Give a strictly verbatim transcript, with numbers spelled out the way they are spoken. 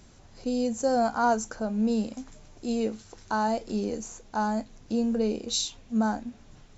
He then asked me if I is an Englishman.